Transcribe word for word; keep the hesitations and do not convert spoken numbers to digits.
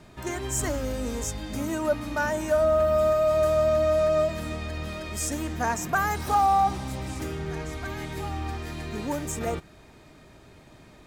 This is you and my own. You see past my fault. You wouldn't let